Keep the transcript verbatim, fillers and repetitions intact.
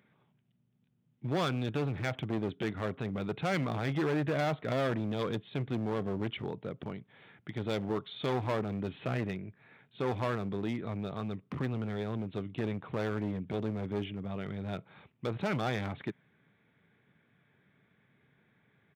one, it doesn't have to be this big hard thing. By the time I get ready to ask, I already know it's simply more of a ritual at that point, because I've worked so hard on deciding, so hard on belief, on the on the preliminary elements of getting clarity and building my vision about it and that. By the time I ask it,